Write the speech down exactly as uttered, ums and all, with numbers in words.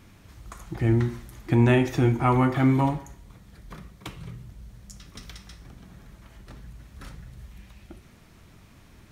Okay, connect the power cable.